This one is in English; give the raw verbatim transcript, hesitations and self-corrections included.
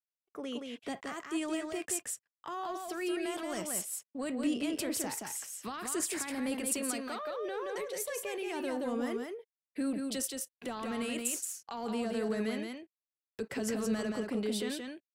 that at the Olympics, all three medalists would be intersex. Vox is trying to make it seem like, oh no, they're just like any other woman who just just dominates all the other women because of a medical condition.